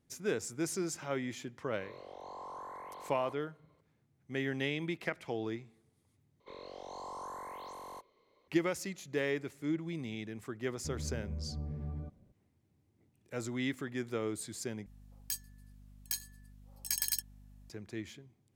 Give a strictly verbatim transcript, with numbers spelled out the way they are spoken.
It's this. This is how you should pray. Father, may your name be kept holy. Give us each day the food we need and forgive us our sins, as we forgive those who sin against temptation.